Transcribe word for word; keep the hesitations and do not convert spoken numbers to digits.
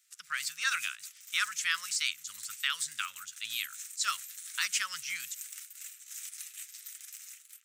the price of the other guys. The average family saves almost one thousand dollars a year. So, I challenge you to...